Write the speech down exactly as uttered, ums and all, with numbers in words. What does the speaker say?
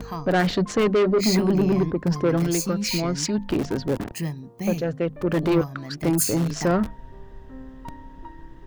But I should say they wouldn't believe it because they'd only got small suitcases with them, such as they'd put a day or two things in, sir.